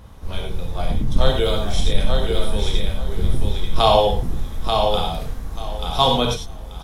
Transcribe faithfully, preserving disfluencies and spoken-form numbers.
might have been like it's hard to understand, hard to understand fully how how uh, how, uh, how much